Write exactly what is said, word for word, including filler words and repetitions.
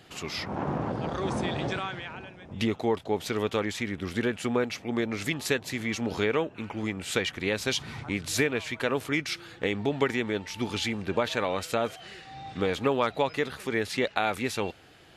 De acordo com o Observatório Sírio dos Direitos Humanos, pelo menos vinte e sete civis morreram, incluindo seis crianças, e dezenas ficaram feridos em bombardeamentos do regime de Bashar al-Assad, mas não há qualquer referência à aviação.